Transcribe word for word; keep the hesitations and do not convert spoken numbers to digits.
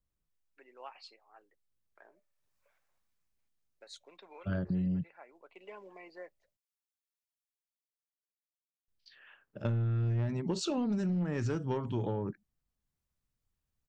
بالوحش يا معلم، فاهم؟ بس كنت بقول لك زي ما يعني ليها عيوب اكيد ليها مميزات. آه يعني بص، هو من المميزات برضو اه